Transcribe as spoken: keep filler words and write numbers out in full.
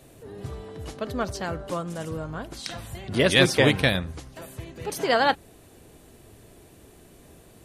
Pots marxar al pont de l'u de maig? Yes, yes we can. we can. Pots tirar de la